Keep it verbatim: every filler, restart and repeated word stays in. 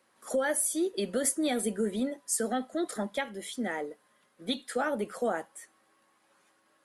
Croatie et Bosnie-Herzégovine se rencontrent en quarts de finale, victoire des Croates.